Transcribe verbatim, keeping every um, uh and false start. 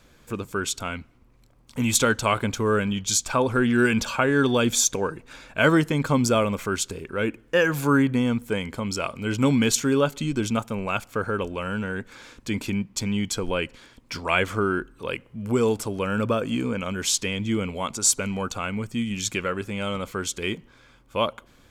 for the first time. And you start talking to her and you just tell her your entire life story. Everything comes out on the first date, right? Every damn thing comes out. And there's no mystery left to you. There's nothing left for her to learn or to continue to like drive her like will to learn about you and understand you and want to spend more time with you. You just give everything out on the first date. Fuck.